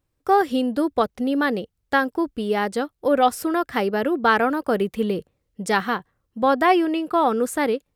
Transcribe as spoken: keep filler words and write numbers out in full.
କ ହିନ୍ଦୁ ପତ୍ନୀମାନେ ତାଙ୍କୁ ପିଆଜ ଓ ରସୁଣ ଖାଇବାରୁ ବାରଣ କରିଥିଲେ, ଯାହା ବଦାୟୂନୀଙ୍କ ଅନୁସାରେ